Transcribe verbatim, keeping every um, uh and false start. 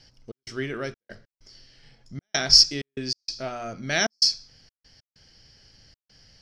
We'll just read it right there. Mass is uh, mass